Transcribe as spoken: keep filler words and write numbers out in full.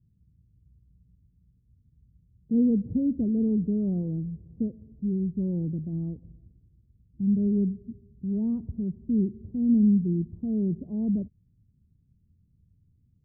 They would take a little girl of six years old about, and they would wrap her feet, turning the toes all but